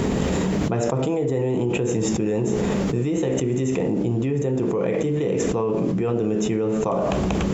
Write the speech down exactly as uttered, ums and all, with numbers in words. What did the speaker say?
By sparking a genuine interest in students, these activities can induce them to proactively explore beyond the material thought.